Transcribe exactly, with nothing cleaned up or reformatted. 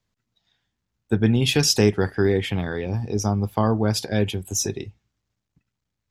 The Benicia State Recreation Area is on the far west edge of the city.